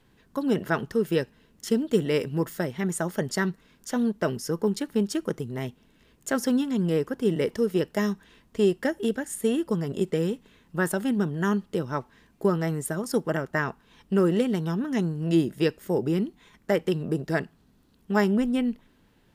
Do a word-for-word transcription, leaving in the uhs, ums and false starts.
có nguyện vọng thôi việc, chiếm tỷ lệ một phẩy hai mươi sáu phần trăm trong tổng số công chức viên chức của tỉnh này. Trong số những ngành nghề có tỷ lệ thôi việc cao thì các y bác sĩ của ngành y tế và giáo viên mầm non, tiểu học của ngành giáo dục và đào tạo nổi lên là nhóm ngành nghỉ việc phổ biến tại tỉnh Bình Thuận. Ngoài nguyên nhân